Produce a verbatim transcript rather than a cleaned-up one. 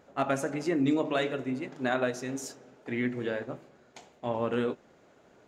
आप ऐसा कीजिए, न्यू अप्लाई कर दीजिए, नया लाइसेंस क्रिएट हो जाएगा और